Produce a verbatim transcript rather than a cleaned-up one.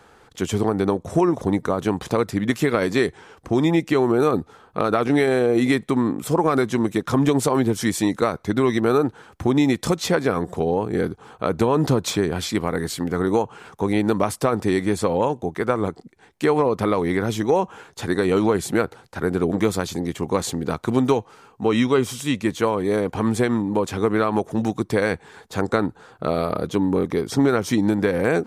저 죄송한데 너무 코를 고니까 좀 부탁을 드리 이렇게 가야지 본인이 깨우면은 아, 나중에 이게 좀 서로 간에 좀 이렇게 감정 싸움이 될 수 있으니까 되도록이면은 본인이 터치하지 않고 예, 아, don't touch 하시기 바라겠습니다. 그리고 거기 있는 마스터한테 얘기해서 꼭 깨달라 깨워 달라고 얘기를 하시고 자리가 여유가 있으면 다른 데로 옮겨서 하시는 게 좋을 것 같습니다. 그분도 뭐 이유가 있을 수 있겠죠. 예, 밤샘 뭐 작업이나 뭐 공부 끝에 잠깐 아, 좀 뭐 이렇게 숙면할 수 있는데